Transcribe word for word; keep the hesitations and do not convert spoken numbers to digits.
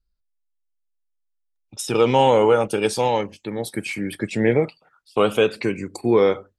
C'est vraiment euh, ouais intéressant euh, justement ce que tu ce que tu m'évoques sur le fait que du coup euh,